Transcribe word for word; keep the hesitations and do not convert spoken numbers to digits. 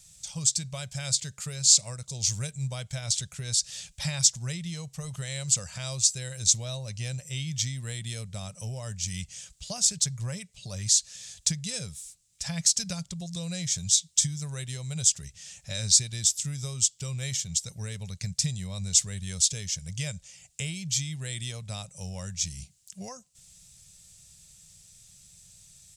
hosted by Pastor Chris, articles written by Pastor Chris. Past radio programs are housed there as well. Again, a g radio dot org. Plus, it's a great place to give tax-deductible donations to the radio ministry, as it is through those donations that we're able to continue on this radio station. Again, a g radio dot org. Or